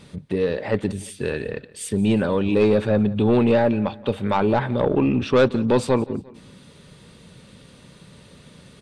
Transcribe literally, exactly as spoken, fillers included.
د- حتة الس- السمين أو اللي هي فاهم الدهون يعني المحطوطة في مع اللحمة وشوية البصل